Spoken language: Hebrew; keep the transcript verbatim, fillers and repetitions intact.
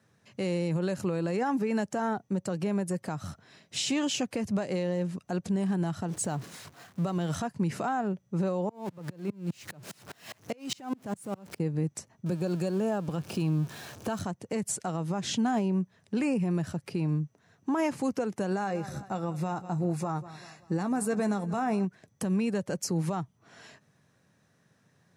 הולך לו אל הים, והנה אתה מתרגם את זה כך. שיר שקט בערב על פני הנחל צף, במרחק מפעל ואורו בגלים נשקף. אי שם טסה רכבת, בגלגלי הברקים, תחת עץ ערבה שניים, לי הם מחכים. מה יפות על תלייך, ערבה אהובה? למה זה בין ארבעים, תמיד את עצובה?